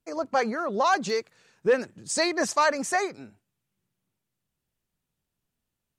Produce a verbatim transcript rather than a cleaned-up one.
Hey, look, by your logic, then Satan is fighting Satan.